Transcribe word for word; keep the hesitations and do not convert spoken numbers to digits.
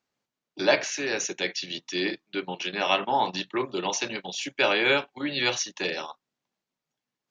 L'accès à cette activité demande généralement un diplôme de l'enseignement supérieur ou universitaire.